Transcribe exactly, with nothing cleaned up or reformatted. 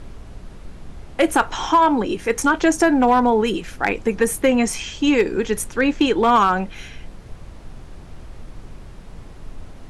it's a palm leaf. It's not just a normal leaf, right? Like, this thing is huge. It's three feet long.